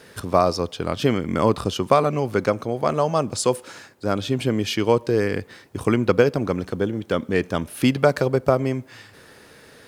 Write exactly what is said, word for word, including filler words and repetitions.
החווה הזאת של האנשים, מאוד חשובה לנו, וגם כמובן לאומן, בסוף זה אנשים שהם ישירות יכולים לדבר איתם, גם לקבל איתם פידבק הרבה פעמים,